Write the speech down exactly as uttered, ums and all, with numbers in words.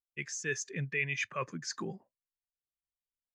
exist in Danish public school.